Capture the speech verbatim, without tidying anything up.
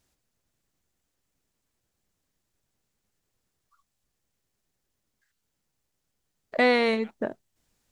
Eita.